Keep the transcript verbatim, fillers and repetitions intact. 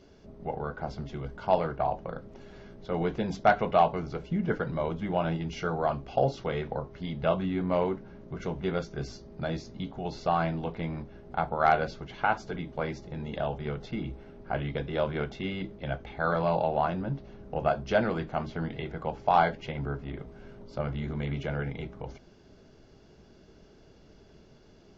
what we're accustomed to with color Doppler. So within spectral Doppler, there's a few different modes. We want to ensure we're on pulse wave or P W mode, which will give us this nice equal sign looking apparatus, which has to be placed in the L V O T. How do you get the L V O T in a parallel alignment? Well, that generally comes from your apical five chamber view. Some of you who may be generating apical